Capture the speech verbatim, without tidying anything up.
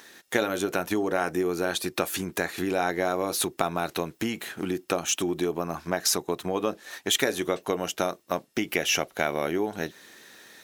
Kellemes délután, jó rádiózást itt a fintech világával. Szuppán Márton Pík ül itt a stúdióban a megszokott módon, és kezdjük akkor most a, a píkes sapkával, jó? Egy